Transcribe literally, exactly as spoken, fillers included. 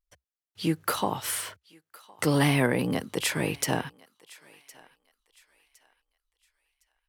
You cough, glaring at the traitor.